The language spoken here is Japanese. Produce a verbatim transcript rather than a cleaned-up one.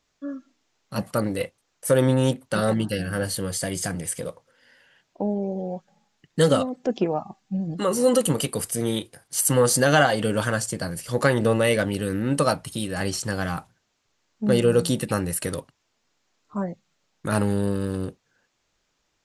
うん。あったんで、それ見に行ったみたいな話もしたりしたんですけど、おー、なんか、その時は、うん。まあその時も結構普通に質問しながらいろいろ話してたんですけど、他にどんな映画見るんとかって聞いたりしながら、まあいろいろうん。聞いてたんですけど、はい。あのー